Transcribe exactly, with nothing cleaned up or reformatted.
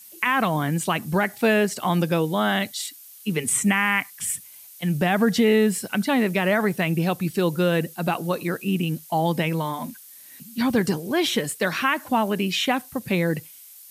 add-ons like breakfast, on-the-go lunch, even snacks and beverages. I'm telling you, they've got everything to help you feel good about what you're eating all day long. Y'all, they're delicious. They're high-quality, chef-prepared,